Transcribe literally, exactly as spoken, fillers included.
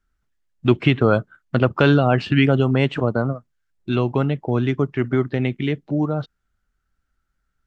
दुखी तो है। मतलब कल आरसीबी का जो मैच हुआ था ना, लोगों ने कोहली को ट्रिब्यूट देने के लिए पूरा